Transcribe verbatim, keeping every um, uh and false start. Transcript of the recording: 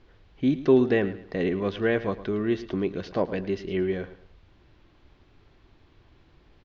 He told them that it was rare for tourists to make a stop at this area.